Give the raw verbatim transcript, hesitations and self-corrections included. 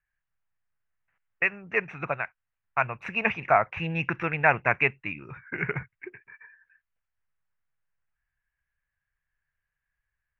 全然続かない。あの、次の日から筋肉痛になるだけっていう。